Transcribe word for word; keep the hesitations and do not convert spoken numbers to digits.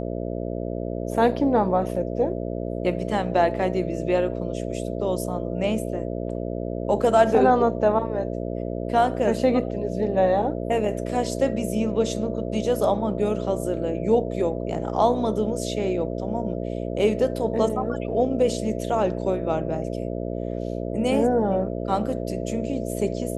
Sen kimden bahsettin? Ya bir tane Berkay diye biz bir ara konuşmuştuk da o sandım. Neyse. O kadar da Sen öyle. anlat, devam et. Kanka Kaş'a gittiniz villaya. evet, Kaş'ta biz yılbaşını kutlayacağız ama gör hazırlığı. Yok yok yani almadığımız şey yok, tamam mı? Evde toplasan var Evet. ya on beş litre alkol var belki. Neyse Ha. kanka, t- çünkü sekiz